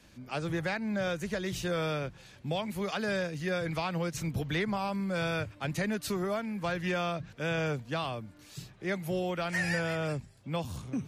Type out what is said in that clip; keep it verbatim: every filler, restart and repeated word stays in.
Also wir werden äh, sicherlich äh, morgen früh alle hier in Warnholz ein Problem haben, äh, Antenne zu hören, weil wir äh, ja irgendwo dann äh, noch